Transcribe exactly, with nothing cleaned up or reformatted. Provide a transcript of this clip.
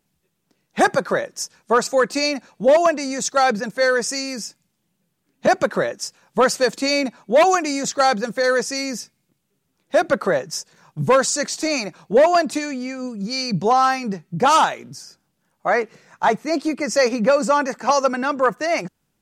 Hypocrites. Verse fourteen, woe unto you, scribes and Pharisees. Hypocrites. Verse fifteen, woe unto you, scribes and Pharisees. Hypocrites. Verse sixteen, woe unto you, ye blind guides. All right? I think you could say he goes on to call them a number of things.